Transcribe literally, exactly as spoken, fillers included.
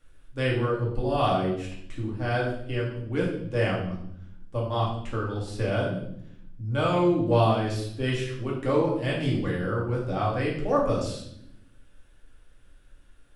They were obliged to have him with them, the Mock Turtle said. No wise fish would go anywhere without a porpoise.